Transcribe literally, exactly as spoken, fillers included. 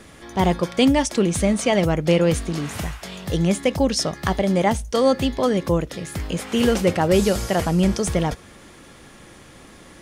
para que obtengas tu licencia de barbero estilista. En este curso aprenderás todo tipo de cortes, estilos de cabello, tratamientos de la